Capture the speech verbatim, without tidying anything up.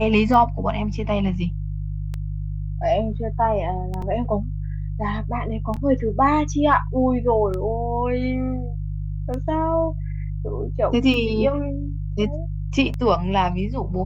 Cái lý do của bọn em chia tay là gì? Bọn em chia tay à, là bọn em có là bạn ấy có người thứ ba chị ạ. Ui rồi ôi, làm sao kiểu Thế thì yêu thế chị tưởng là ví dụ bố